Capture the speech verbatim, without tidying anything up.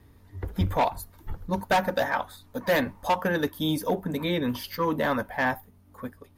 He paused, looked back at the house, but then, pocketed the keys, opened the gate and strode down the path quickly.